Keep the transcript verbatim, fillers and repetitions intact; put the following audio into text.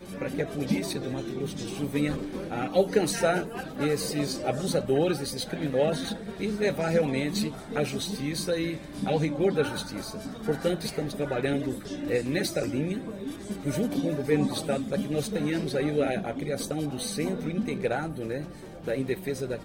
para que a polícia do Mato Grosso do Sul venha a alcançar esses abusadores, esses criminosos e levar realmente à justiça e ao rigor da justiça. Portanto, estamos trabalhando é, nesta linha, junto com o governo do estado, para que nós tenhamos aí a, a criação do centro integrado, né, da, em defesa da,